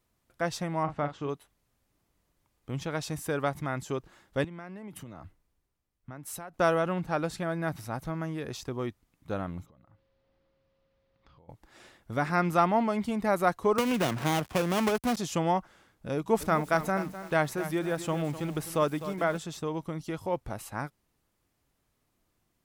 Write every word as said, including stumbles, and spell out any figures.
قشنگ موفق شد، ببین چه قشنگ ثروتمند شد، ولی من نمیتونم. من صد برابر اون تلاش کردم ولی نتونستم. حتما من یه اشتباهی دارم میکنم. خب و همزمان با اینکه این تذکر رو میدم، حرفای من باعث نشه شما گفتم قطعا درصد زیادی از شما ممکنه به سادگی این برداشت اشتباه بکنید که خب پس حق